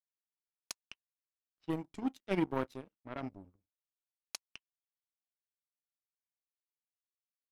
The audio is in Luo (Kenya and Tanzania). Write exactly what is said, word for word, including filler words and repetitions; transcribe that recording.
Chieng' tuch ewi boche marambulu.